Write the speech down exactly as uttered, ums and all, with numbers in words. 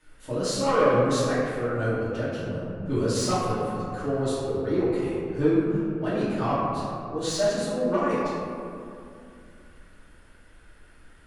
For the story of respect for a noble gentleman who has suffered for the cause of the real king, who, when he can't, will set us all right.